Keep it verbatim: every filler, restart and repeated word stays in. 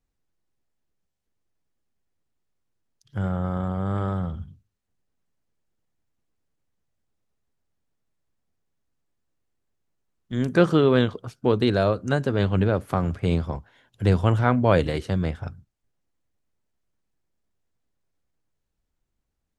อ่าอืมก็คือเป็นปกติแล้วน่าจะเป็นคนที่แบบฟังเพลงของเดลค่อนข้างบ่อยเลยใช่ไหมครับ